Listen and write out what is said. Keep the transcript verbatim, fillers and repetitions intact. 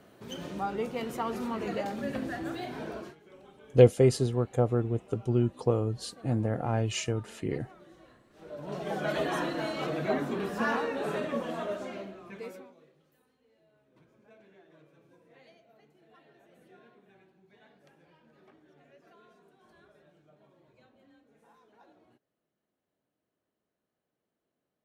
Their faces were covered with the blue clothes, and their eyes showed fear.